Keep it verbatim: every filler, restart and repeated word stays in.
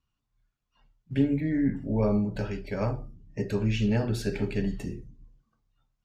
Bingu wa Mutharika est originaire de cette localité.